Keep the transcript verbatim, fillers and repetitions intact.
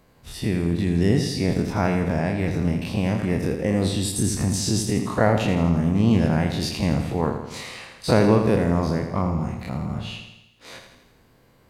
to do this. You have to tie your bag. You have to make camp. You have to, and it was just this consistent crouching on my knee that I just can't afford. So I looked at her and I was like, oh my gosh.